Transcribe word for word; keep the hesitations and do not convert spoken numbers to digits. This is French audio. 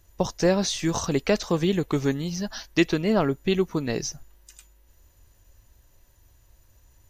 portèrent sur les quatre villes que Venise détenait dans le Péloponnèse.